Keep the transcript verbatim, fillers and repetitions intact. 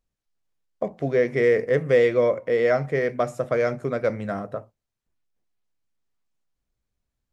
Oppure che è vero e anche, basta fare anche una camminata.